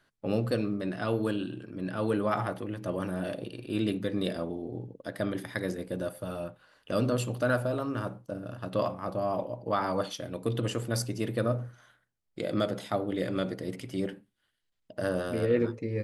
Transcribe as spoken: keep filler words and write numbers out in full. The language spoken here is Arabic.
وممكن من اول من اول وقعه هتقول لي طب انا ايه اللي يجبرني او اكمل في حاجه زي كده. فلو انت مش مقتنع فعلا هت... هتقع هتقع وقعه وحشه يعني. كنت بشوف ناس كتير كده، يا اما بتحول يا اما بتعيد كتير. آه بيعيدوا كتير.